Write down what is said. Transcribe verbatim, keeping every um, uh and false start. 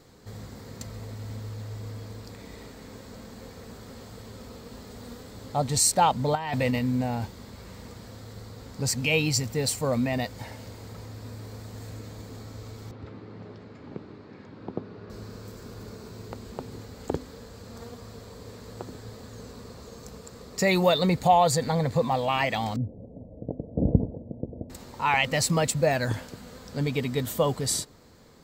I'll just stop blabbing and uh, let's gaze at this for a minute. Tell you what, let me pause it and I'm going to put my light on. All right, that's much better. Let me get a good focus.